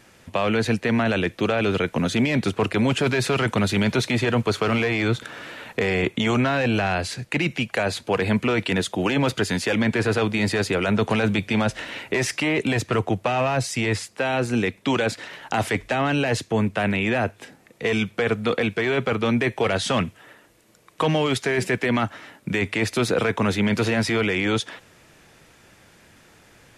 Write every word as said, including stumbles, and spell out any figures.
Pablo, es el tema de la lectura de los reconocimientos, porque muchos de esos reconocimientos que hicieron pues fueron leídos eh, y una de las críticas, por ejemplo, de quienes cubrimos presencialmente esas audiencias y hablando con las víctimas, es que les preocupaba si estas lecturas afectaban la espontaneidad, el, perdo- el pedido de perdón de corazón. ¿Cómo ve usted este tema de que estos reconocimientos hayan sido leídos?